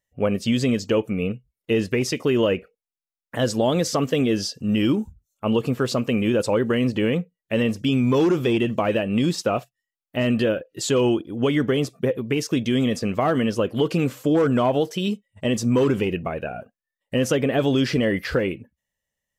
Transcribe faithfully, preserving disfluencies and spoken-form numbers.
when it's using its dopamine is basically like, as long as something is new, I'm looking for something new. That's all your brain's doing. And then it's being motivated by that new stuff. And uh, so what your brain's basically doing in its environment is like looking for novelty, and it's motivated by that. And it's like an evolutionary trait.